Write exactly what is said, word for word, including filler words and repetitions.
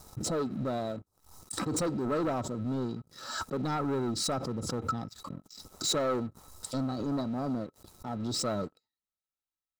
take the to take the weight off of me, but not really suffer the full consequence. So in that in that moment, I'm just like,